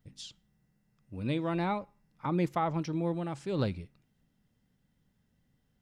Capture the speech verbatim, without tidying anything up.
It's when they run out, I'll make five hundred more when I feel like it.